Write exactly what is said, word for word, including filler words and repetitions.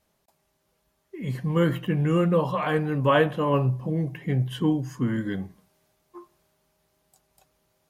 Ich möchte nur noch einen weiteren Punkt hinzufügen.